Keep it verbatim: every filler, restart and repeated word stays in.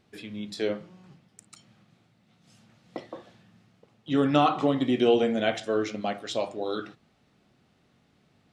if you need to. You're not going to be building the next version of Microsoft Word.